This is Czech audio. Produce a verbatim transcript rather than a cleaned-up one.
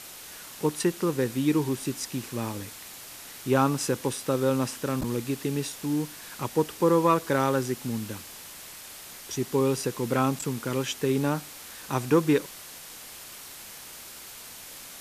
ocitl ve víru husitských válek. Jan se postavil na stranu legitimistů a podporoval krále Zikmunda. Připojil se k obráncům Karlštejna a v době